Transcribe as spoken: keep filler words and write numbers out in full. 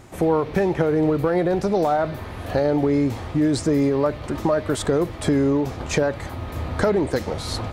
For pin coating, we bring it into the lab and we use the electric microscope to check coating thickness.